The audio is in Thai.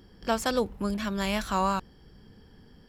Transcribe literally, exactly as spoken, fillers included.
แล้วสรุปมึงทำไรให้เขาอ่ะ